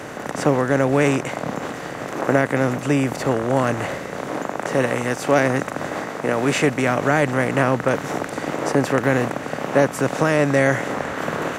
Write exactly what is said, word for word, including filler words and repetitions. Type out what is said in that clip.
So we're gonna wait. We're not gonna leave till one today. That's why, you know, we should be out riding right now, but since we're gonna, that's the plan there.